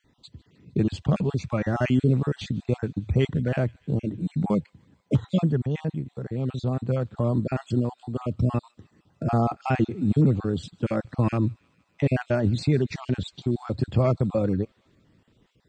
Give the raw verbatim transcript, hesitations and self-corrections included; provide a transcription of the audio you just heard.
It is published by iUniverse. You can get it in paperback and ebook. On demand, you can go to Amazon dot com, Barnes and Noble dot com, uh, i universe dot com, and uh, he's here to join us to, uh, to talk about it.